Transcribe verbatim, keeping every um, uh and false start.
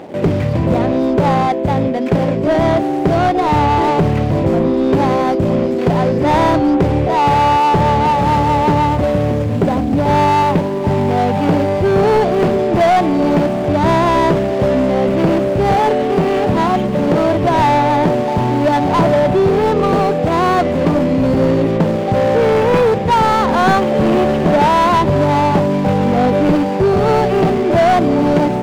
yang datang dan terpesona mengagumi alam besar. Indahnya negeriku Indonesia, negeri serpihan surga yang ada di muka bumi. Kita oh indahnya negeriku Indonesia.